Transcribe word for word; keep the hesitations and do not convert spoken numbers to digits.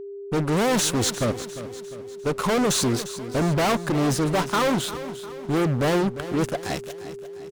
The grass was cut. The cornices and balconies of the house were banked with ivy.